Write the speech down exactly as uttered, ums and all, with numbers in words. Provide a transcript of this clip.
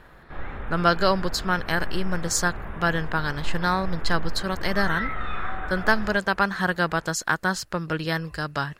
Lembaga Ombudsman R I mendesak Badan Pangan Nasional mencabut surat edaran tentang penetapan harga batas atas pembelian gabah